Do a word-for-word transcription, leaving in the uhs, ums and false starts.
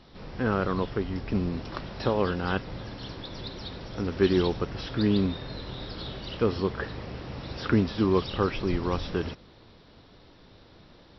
Now, I don't know if you can tell or not on the video, but the screen does look, screens do look partially rusted.